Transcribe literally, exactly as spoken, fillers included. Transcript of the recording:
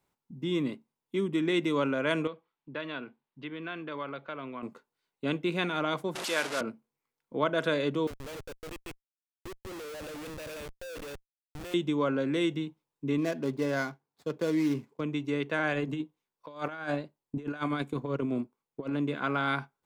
diine, iwde leydi walla rendo, dañal, dibinande walla kala gonka. Yanti hen ala fof ceergal waɗata e dow walla windere leydi walla leydi ndi neɗɗo jeeya so tawi ko ndi jeytare ndi hoorare ndi laamaki hoore mum walla ndi ala